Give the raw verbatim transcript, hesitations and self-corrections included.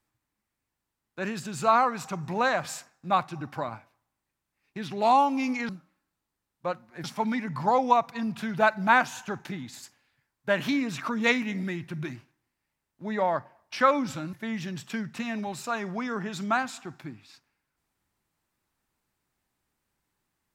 That his desire is to bless, not to deprive. His longing is, but it's for me to grow up into that masterpiece that he is creating me to be. We are chosen. Ephesians two ten will say we are his masterpiece.